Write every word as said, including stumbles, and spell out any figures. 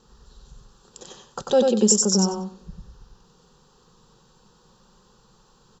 кто тебе сказал